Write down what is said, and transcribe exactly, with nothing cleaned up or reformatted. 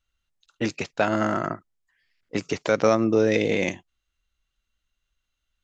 el que está, el que está tratando de,